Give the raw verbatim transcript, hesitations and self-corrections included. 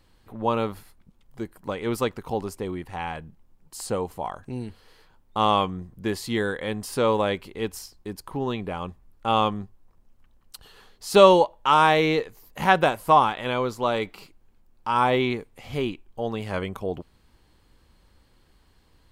one of the like it was like the coldest day we've had so far mm. um, this year, and so like it's it's cooling down. Um, so I had that thought, and I was like, I hate only having cold.